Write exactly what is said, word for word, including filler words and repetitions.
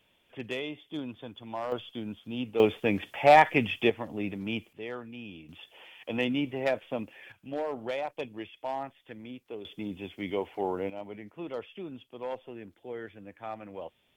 today's students and tomorrow's students need those things packaged differently to meet their needs. And they need to have some more rapid response to meet those needs as we go forward. And I would include our students, but also the employers in the Commonwealth.